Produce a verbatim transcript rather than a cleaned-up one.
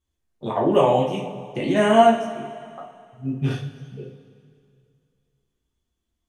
Lẩu đồ chứ, chỉ nó.